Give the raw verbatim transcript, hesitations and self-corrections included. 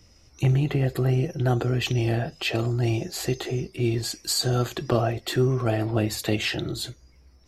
Immediately Naberezhnye Chelny city is served by two railway stations.